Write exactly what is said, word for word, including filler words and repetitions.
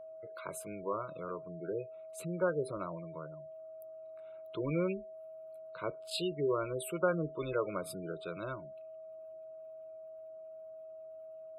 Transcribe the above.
가슴과 여러분들의 생각에서 나오는 거예요. 돈은 가치 교환의 수단일 뿐이라고 말씀드렸잖아요.